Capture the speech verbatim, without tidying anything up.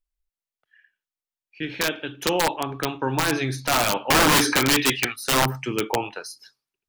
He had a tall, uncompromising style, always committing himself to the contest.